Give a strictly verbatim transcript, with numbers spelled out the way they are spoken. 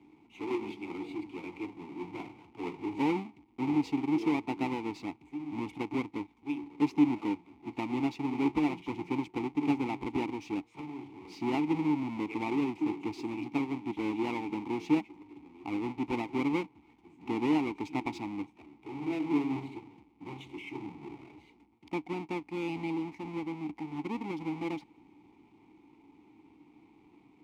Сьогоднішній російський ракетний удар по Hoy, un misil ruso ha atacado Odessa, nuestro puerto. Es cínico y también ha sido un golpe a las posiciones políticas de la propia Rusia. Si alguien en el mundo todavía dice que se necesita algún tipo de diálogo con Rusia, algún tipo de acuerdo, que vea lo que está pasando. Te cuento que en el incendio de Mercamadrid los bomberos